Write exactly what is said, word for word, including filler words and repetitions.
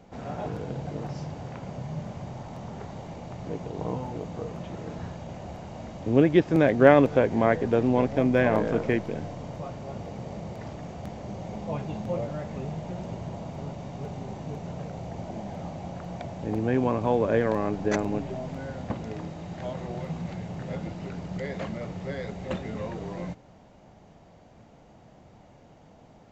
Make a long approach here. When it gets in that ground effect, Mike, it doesn't want to come down, oh, yeah. So keep it. Oh, I just point directly. And you may want to hold the ailerons down with you.